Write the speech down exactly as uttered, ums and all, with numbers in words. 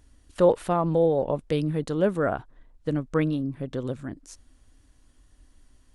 thought far more of being her deliverer than of bringing her deliverance.